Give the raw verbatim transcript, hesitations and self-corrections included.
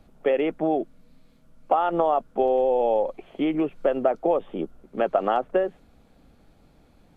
περίπου πάνω από χίλιους πεντακόσιοι μετανάστες